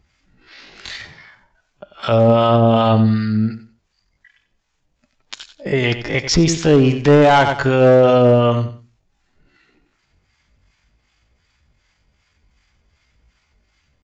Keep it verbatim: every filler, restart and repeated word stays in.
Există ideea că